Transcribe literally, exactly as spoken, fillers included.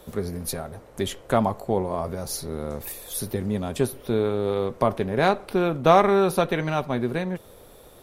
prezidențiale. Deci cam acolo avea să, să termină acest parteneriat, dar s-a terminat mai devreme.